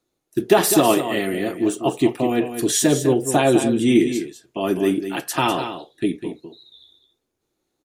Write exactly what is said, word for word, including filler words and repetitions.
The Dacite area was occupied for several thousand years by the Atayal people.